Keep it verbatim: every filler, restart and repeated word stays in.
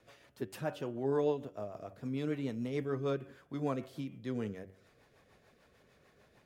to touch a world, a community, a neighborhood, we want to keep doing it.